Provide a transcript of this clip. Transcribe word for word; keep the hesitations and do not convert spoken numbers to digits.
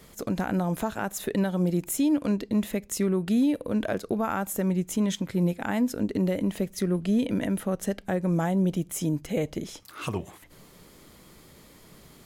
ist unter anderem Facharzt für Innere Medizin und Infektiologie und als Oberarzt der Medizinischen Klinik eins und in der Infektiologie im M V Z Allgemeinmedizin tätig. Hallo.